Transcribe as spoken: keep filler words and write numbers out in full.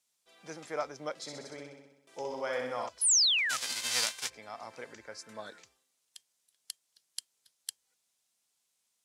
It doesn't feel like there's much in between all the way and not. I think you can hear that clicking. I'll, I'll put it really close to the mic.